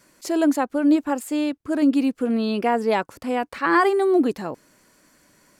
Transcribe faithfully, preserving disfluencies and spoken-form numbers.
सोलोंसाफोरनि फारसे फोरोंगिरिफोरनि गाज्रि आखुथाया थारैनो मुगैथाव!